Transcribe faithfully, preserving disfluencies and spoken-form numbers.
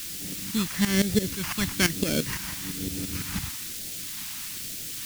because it's a slick back wave.